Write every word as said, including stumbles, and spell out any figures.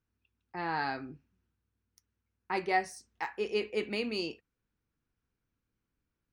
um, I guess it, it made me